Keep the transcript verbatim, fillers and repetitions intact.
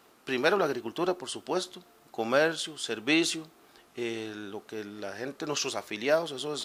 primero la agricultura, por supuesto, comercio, servicio, eh, lo que la gente, nuestros afiliados, eso es